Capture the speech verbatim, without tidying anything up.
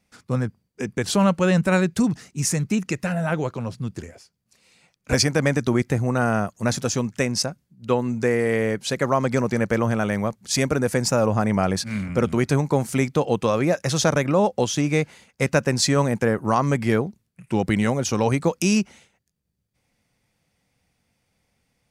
donde la persona puede entrar al tub y sentir que está en el agua con los nutrias. Recientemente tuviste una, una situación tensa donde sé que Ron McGill no tiene pelos en la lengua, siempre en defensa de los animales, mm. pero tuviste un conflicto o todavía eso se arregló o sigue esta tensión entre Ron McGill, tu opinión, el zoológico, y